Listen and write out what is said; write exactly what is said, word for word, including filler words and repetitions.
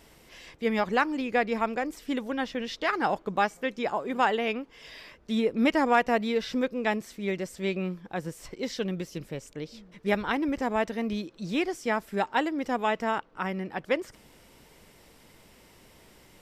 Wir haben ja auch Langlieger, die haben ganz viele wunderschöne Sterne auch gebastelt, die auch überall hängen. Die Mitarbeiter, die schmücken ganz viel, deswegen, also es ist schon ein bisschen festlich. Wir haben eine Mitarbeiterin, die jedes Jahr für alle Mitarbeiter einen Advents